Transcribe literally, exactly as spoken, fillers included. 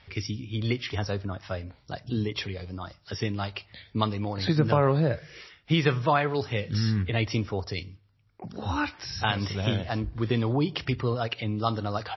because he, he literally has overnight fame, like literally overnight, as in like Monday morning. So he's a no, viral hit. He's a viral hit mm. in eighteen fourteen. What? And he, and within a week, people like in London are like,